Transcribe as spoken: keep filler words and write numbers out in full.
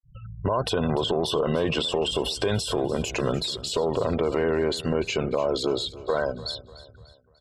Martin was also a major source of stencil instruments sold under various merchandisers' brands.